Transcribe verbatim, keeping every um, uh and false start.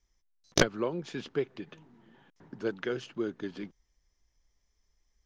have long suspected that ghost workers